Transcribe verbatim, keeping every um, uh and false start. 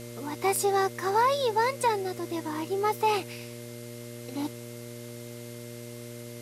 私は可愛いワンちゃんなどではありません。